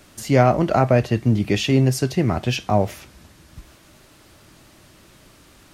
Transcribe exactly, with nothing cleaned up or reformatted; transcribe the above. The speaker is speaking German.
Jahr und arbeiteten die Geschehnisse thematisch auf.